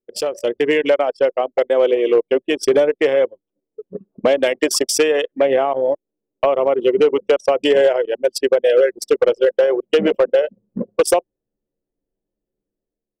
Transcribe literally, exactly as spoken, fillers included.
अच्छा सर्टिफिकेट लेना, अच्छा काम करने वाले ये लोग, क्योंकि सीनियरिटी है। मैं नाइन्टी सिक्स से मैं यहाँ हूँ और हमारे जगदेव गुज्जर साथी है, एम एल सी बने हुए, डिस्ट्रिक्ट प्रेसिडेंट है, उनके भी फंड है, तो सब